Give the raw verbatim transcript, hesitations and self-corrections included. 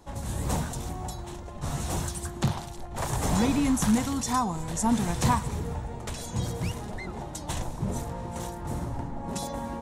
Radiant's middle tower is under attack.